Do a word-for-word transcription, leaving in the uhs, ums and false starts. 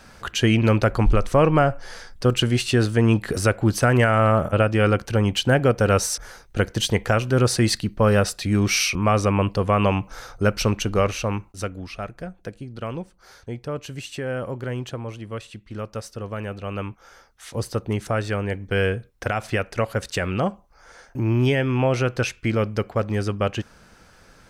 czy inną taką platformę, to oczywiście jest wynik zakłócania radioelektronicznego. Teraz praktycznie każdy rosyjski pojazd już ma zamontowaną lepszą czy gorszą zagłuszarkę takich dronów. No i to oczywiście ogranicza możliwości pilota sterowania dronem. W ostatniej fazie on jakby trafia trochę w ciemno. Nie może też pilot dokładnie zobaczyć,